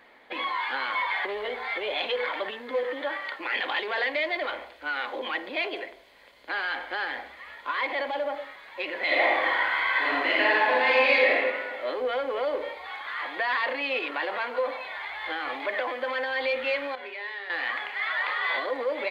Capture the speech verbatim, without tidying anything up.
ඔය ඇහි කම බින්දුව තියලා මන්න බලි බලන්න යන්නේ මං. ආ ඔය මැදියේද? ආ ආ ආයෙත් බලපන්. ඒක ඔව් ඔව් ඔව්. අද හරි බලපන්කෝ. ආ උඹට හොඳ මනවලේ ගේමු අපි. ආ ඔව් ඔව්.